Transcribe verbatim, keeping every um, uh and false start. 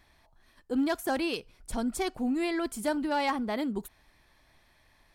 음력설이 전체 공휴일로 지정되어야 한다는 목